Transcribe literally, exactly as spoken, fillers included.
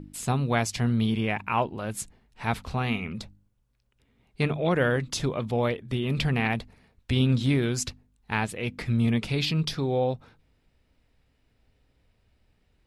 some Western media outlets have claimed. In order to avoid the Internet being used as a communication tool